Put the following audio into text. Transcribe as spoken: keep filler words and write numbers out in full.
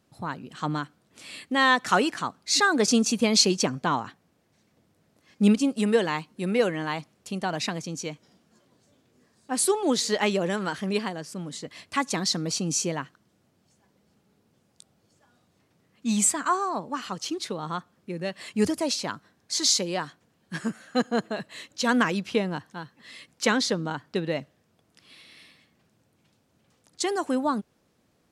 话语，好吗？那考一考，上个星期天谁讲道啊？你们今有没有来？有没有人来听到了？上个星期啊，苏牧师，哎，有人嘛，很厉害了。苏牧师他讲什么信息啦？以撒哦，哇，好清楚啊哈！有的有的在想是谁啊？讲哪一篇啊？啊，讲什么？对不对？真的会忘